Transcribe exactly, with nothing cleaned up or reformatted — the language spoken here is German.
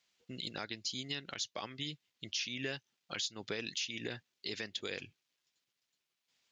in Argentinien als Bambi, in Chile als Nobel Chile evtl.